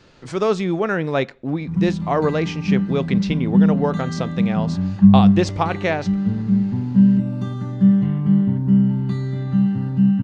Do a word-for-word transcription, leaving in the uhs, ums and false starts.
For those of you wondering, like, we this our relationship will continue. We're going to work on something else. Uh, this podcast